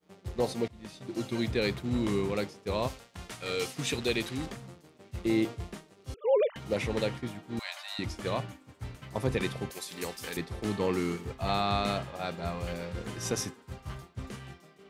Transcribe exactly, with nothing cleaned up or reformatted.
non, c'est moi qui décide, autoritaire et tout, euh, voilà, et cetera. Euh, fou sur d'elle et tout. Et ma chambre d'actrice, du coup, elle dit, et cetera. En fait, elle est trop conciliante, elle est trop dans le ah, ah bah ouais, ça c'est.